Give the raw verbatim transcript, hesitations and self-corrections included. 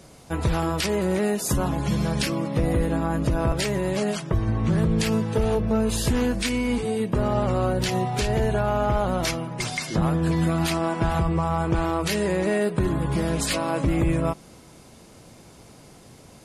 जावे साथ न टूटे रांझावे मैनू तो बस दीदार तेरा लाख कहाना माना वे दिल कैसा दीवा।